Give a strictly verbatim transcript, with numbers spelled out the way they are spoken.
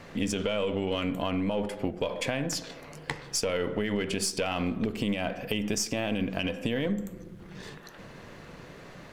is available on, on multiple blockchains. So we were just um, looking at Etherscan and, and Ethereum.